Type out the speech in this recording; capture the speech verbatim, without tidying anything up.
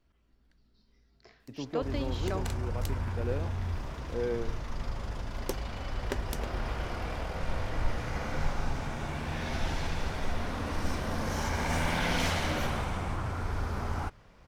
Что-то еще. Donc, je le rappelle tout à l'heure. Euh...